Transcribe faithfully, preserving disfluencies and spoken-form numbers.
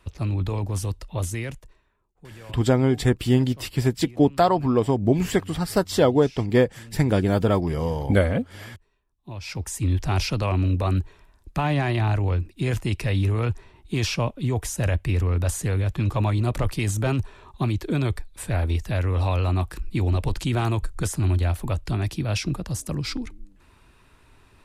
도장을 제 비행기 티켓에 찍고 따로 불러서 몸수색도 샅샅이 하고 했던 게 생각이 나더라고요. 네. A sokszínű társadalmunkban pályájáról, értékeiről és a jogszerepéről beszélgetünk a mai napra kézben, amit önök felvételről hallanak. Jó napot kívánok, köszönöm, hogy elfogadta a meghívásunkat, asztalos úr.